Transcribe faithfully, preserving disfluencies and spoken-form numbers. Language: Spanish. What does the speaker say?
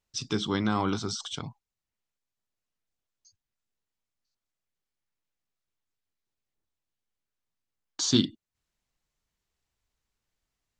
Si te suena o los has escuchado. Sí,